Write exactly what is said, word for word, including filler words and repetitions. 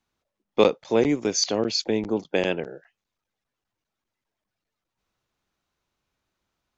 But play the Star-Spangled Banner.